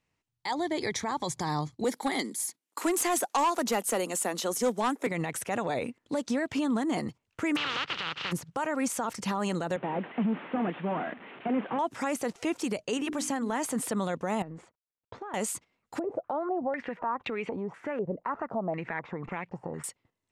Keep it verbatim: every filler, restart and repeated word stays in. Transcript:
Elevate your travel style with Quince. Quince has all the jet-setting essentials you'll want for your next getaway, like European linen, premium luggage options, buttery soft Italian leather bags, and so much more. And it's all priced at fifty to eighty percent less than similar brands. Plus, Quince only works with factories that use safe and ethical manufacturing practices.